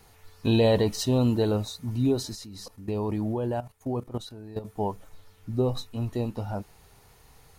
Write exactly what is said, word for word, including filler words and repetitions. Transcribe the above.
La erección de la diócesis de Orihuela fue precedida por dos intentos antes.